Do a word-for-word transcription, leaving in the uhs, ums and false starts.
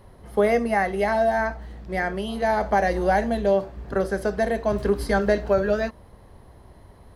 Fue mi aliada, mi amiga, para ayudarme en los procesos de reconstrucción del pueblo de